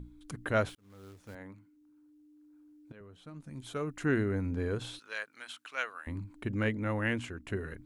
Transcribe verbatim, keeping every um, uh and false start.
the custom of the thing. There was something so true in this that Miss Clevering could make no answer to it.